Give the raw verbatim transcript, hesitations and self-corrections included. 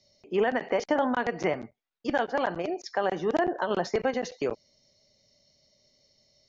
i la neteja del magatzem i dels elements que l'ajuden en la seva gestió.